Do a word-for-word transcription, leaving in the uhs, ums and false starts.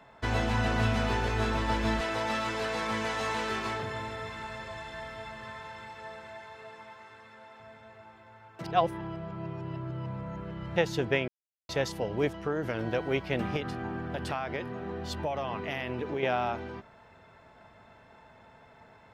Stealth tests have been successful. We've proven that we can hit a target spot on, and we are